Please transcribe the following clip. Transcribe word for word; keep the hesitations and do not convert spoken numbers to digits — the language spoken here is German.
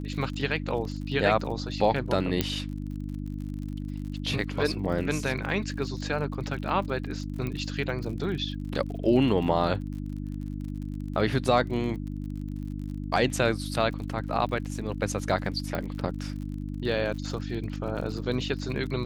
Ich mach direkt aus. Direkt ja, aus. Ich Bock, Bock dann hab. nicht. Ich check, Und was wenn, du meinst. Wenn dein einziger sozialer Kontakt Arbeit ist, dann ich dreh langsam durch. Ja, unnormal. Aber ich würde sagen, einziger sozialer Kontakt Arbeit ist immer noch besser als gar kein sozialen Kontakt. Ja, ja, das auf jeden Fall. Also wenn ich jetzt in irgendeinem